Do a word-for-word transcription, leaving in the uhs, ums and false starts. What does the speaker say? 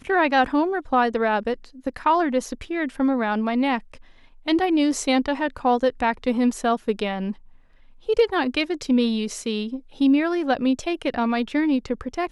"After I got home," replied the rabbit, "the collar disappeared from around my neck, and I knew Santa had called it back to himself again. He did not give it to me, you see. He merely let me take it on my journey to protect